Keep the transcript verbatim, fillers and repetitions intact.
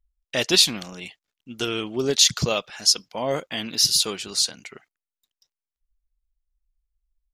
Additionally, the village club has a bar and is a social centre.